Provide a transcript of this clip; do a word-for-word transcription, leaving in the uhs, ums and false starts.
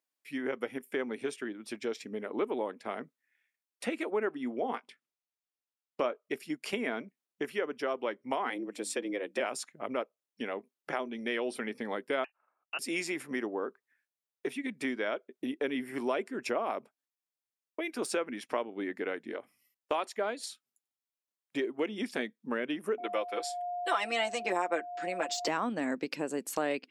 if you have a family history that would suggest you may not live a long time, take it whenever you want. But if you can, if you have a job like mine, which is sitting at a desk, I'm not, you know, pounding nails or anything like that. It's easy for me to work. If you could do that, and if you like your job, wait until seventy is probably a good idea. Thoughts, guys? Do, what do you think, Miranda? You've written about this. No, I mean, I think you have it pretty much down there because it's like,